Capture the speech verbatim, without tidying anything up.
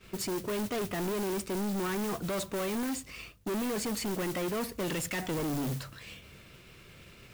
cincuenta y también en este mismo año dos poemas, y en mil novecientos cincuenta y dos El rescate del viento.